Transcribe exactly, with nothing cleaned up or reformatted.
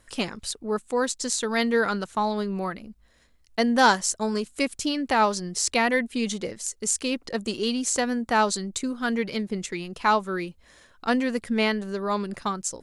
camps were forced to surrender on the following morning, and thus only fifteen thousand scattered fugitives escaped of the eighty-seven thousand two hundred infantry and cavalry under the command of the Roman consul.